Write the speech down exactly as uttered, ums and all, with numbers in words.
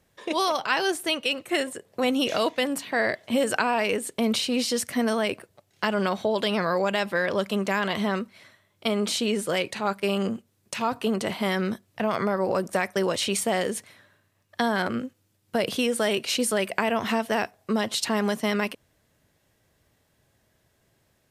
Well, I was thinking because when he opens her his eyes and she's just kind of like, I don't know, holding him or whatever, looking down at him, and she's like talking talking to him. I don't remember what, exactly what she says. Um, but he's like, she's like, I don't have that much time with him. I